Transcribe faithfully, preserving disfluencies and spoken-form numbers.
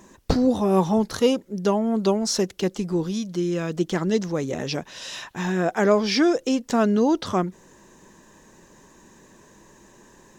pour euh, rentrer dans, dans cette catégorie des, euh, des carnets de voyage. Euh, alors, je est un autre...